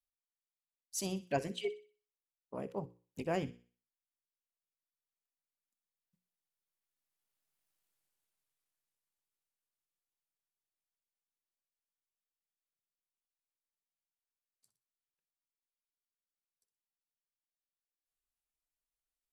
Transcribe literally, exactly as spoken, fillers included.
Sim, presenteísimo. Vai, pô. Diga aí.